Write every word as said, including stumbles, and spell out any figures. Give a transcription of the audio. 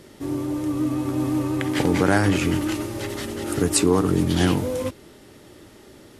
Obrajii frățiorului meu,